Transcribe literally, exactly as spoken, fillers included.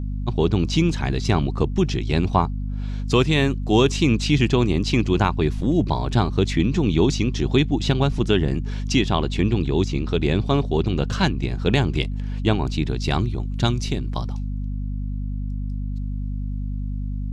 活动精彩的项目可不止烟花。昨天，国庆七十周年庆祝大会服务保障和群众游行指挥部相关负责人介绍了群众游行和联欢活动的看点和亮点。央广记者蒋勇、张倩报道。